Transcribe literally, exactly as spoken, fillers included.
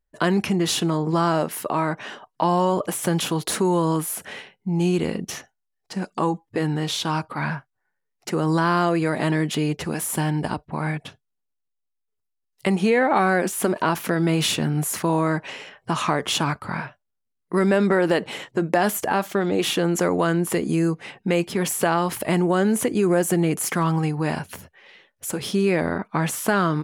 unconditional love are all essential tools needed to open this chakra, to allow your energy to ascend upward. And here are some affirmations for the heart chakra. Remember that the best affirmations are ones that you make yourself and ones that you resonate strongly with. So here are some